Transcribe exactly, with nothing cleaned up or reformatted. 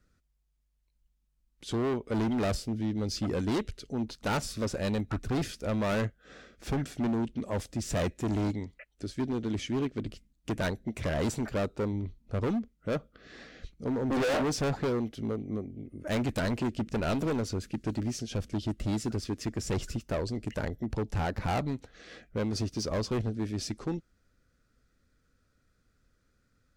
so erleben lassen, wie man sie erlebt, und das, was einen betrifft, einmal fünf Minuten auf die Seite legen. Das wird natürlich schwierig, weil die Gedanken kreisen gerade um, herum, ja, um, um die ja. Ursache, und man, man, ein Gedanke gibt den anderen. Also es gibt ja die wissenschaftliche These, dass wir ca. sechzigtausend Gedanken pro Tag haben, wenn man sich das ausrechnet, wie viele Sekunden